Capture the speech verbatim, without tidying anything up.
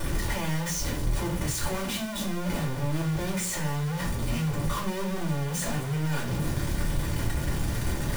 Past with the scorching heat of the midday sun and the cool winds of the night.